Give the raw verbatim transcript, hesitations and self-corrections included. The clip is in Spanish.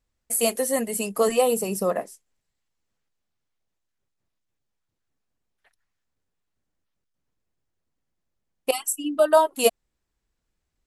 ciento sesenta y cinco días y seis horas. ¿Qué símbolo tiene?